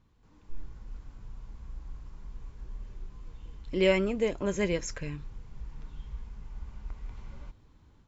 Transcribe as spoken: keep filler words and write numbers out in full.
леонида лазаревская